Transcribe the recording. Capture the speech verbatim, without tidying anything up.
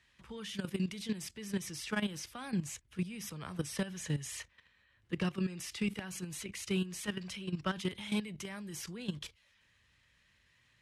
a portion of Indigenous Business Australia's funds for use on other services. The government's two thousand sixteen seventeen budget handed down this week